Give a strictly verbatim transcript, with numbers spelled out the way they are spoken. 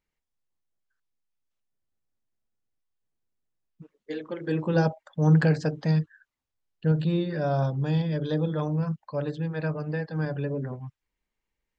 बिल्कुल बिल्कुल, आप फोन कर सकते हैं, क्योंकि अ, मैं अवेलेबल रहूँगा, कॉलेज भी मेरा बंद है तो मैं अवेलेबल रहूँगा।